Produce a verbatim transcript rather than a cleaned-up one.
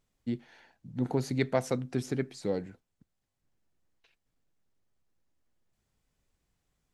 e não conseguia passar do terceiro episódio.